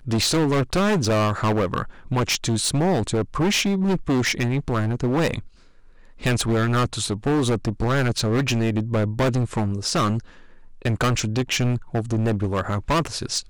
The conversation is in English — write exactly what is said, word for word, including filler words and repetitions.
The solar tides are, however, much too small to appreciably push any planet away. Hence we are not to suppose that the planets originated by budding from the Sun, in contradiction of the nebular hypothesis.